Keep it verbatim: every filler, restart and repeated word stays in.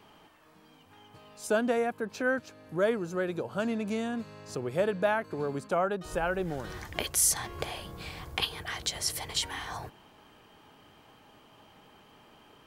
Sunday after church, Ray was ready to go hunting again, so we headed back to where we started Saturday morning. It's Sunday, and I just finished my homework.